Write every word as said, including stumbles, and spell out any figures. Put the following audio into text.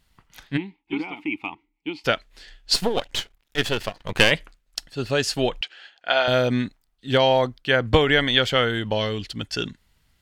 Mm, just det. FIFA. Just det. Svårt i FIFA, okej. Okay. FIFA är svårt. Um, jag börjar med, jag kör ju bara Ultimate Team.